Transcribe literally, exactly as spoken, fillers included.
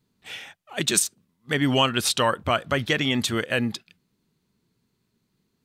I just maybe wanted to start by, by getting into it. And